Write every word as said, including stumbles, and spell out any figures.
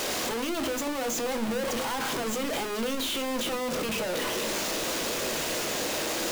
Liu Juzhen was met both Art Fazil and Li Xingchong people.